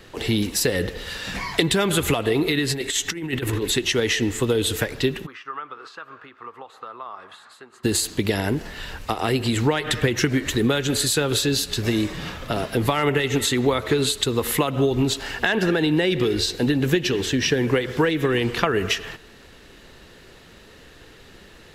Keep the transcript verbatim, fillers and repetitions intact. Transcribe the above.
He said, in terms of flooding, it is an extremely difficult situation for those affected. We should remember that seven people have lost their lives since this began. Uh, I think he's right to pay tribute to the emergency services, to the uh, Environment Agency workers, to the flood wardens, and to the many neighbours and individuals who've shown great bravery and courage